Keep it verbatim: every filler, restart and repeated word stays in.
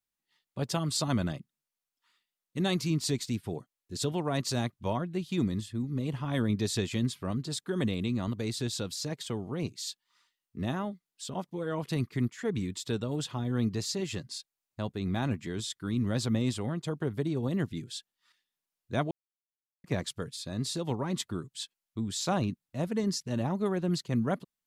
by Tom Simonite. In nineteen sixty-four, the Civil Rights Act barred the humans who made hiring decisions from discriminating on the basis of sex or race. Now, software often contributes to those hiring decisions, helping managers screen resumes or interpret video interviews. That was experts and civil rights groups who cite evidence that algorithms can replicate